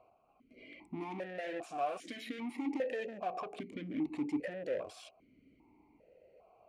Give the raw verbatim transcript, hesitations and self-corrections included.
Nehmen Mails raus, die schön sind, dagegen war Publikum und Kritikern durch.